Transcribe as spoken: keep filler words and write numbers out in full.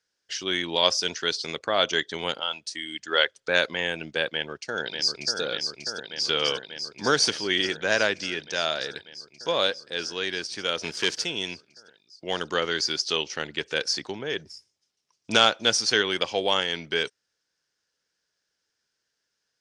actually lost interest in the project and went on to direct Batman and Batman Returns instead. So mercifully, that idea died. But as late as two thousand fifteen, Warner Brothers is still trying to get that sequel made. Not necessarily the Hawaiian bit.